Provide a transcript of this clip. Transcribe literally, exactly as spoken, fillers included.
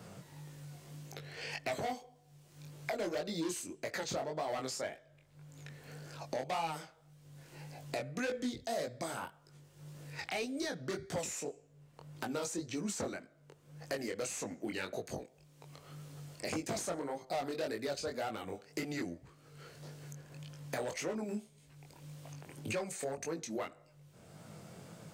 Eho ana Awurade Yesu e ka kira baba wa no se oba ebre bi e ba enye beposo anase Jerusalem ene ye besom Onyankopon ehita sam no a meda na dia kire Ghana no eniu e wotro no mu John four twenty-one